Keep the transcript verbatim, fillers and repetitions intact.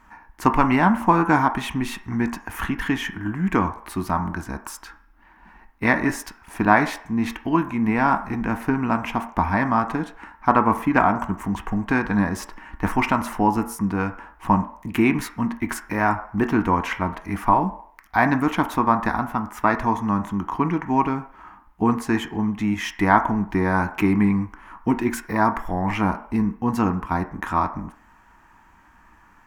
Zur Premierenfolge habe ich mich mit Friedrich Lüder zusammengesetzt. Er ist vielleicht nicht originär in der Filmlandschaft beheimatet, hat aber viele Anknüpfungspunkte, denn er ist der Vorstandsvorsitzende von Games und X R Mitteldeutschland e V, einem Wirtschaftsverband, der Anfang zweitausendneunzehn gegründet wurde und sich um die Stärkung der Gaming- und X R-Branche in unseren Breitengraden